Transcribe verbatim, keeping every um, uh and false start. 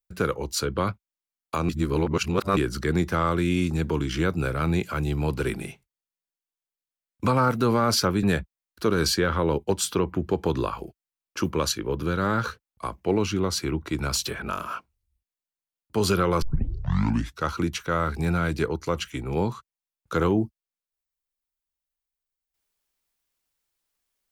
meter od seba a z genitálií neboli žiadne rany ani modriny. Ballardová sa vine, ktoré siahalo od stropu po podlahu, čupla si vo dverách a položila si ruky na stehná. Pozerala v bielých kachličkách, nenájde otlačky nôh, krv